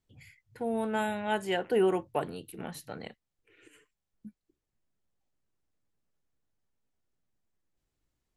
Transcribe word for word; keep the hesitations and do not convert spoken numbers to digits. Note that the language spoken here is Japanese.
東南アジアとヨーロッパに行きましたね。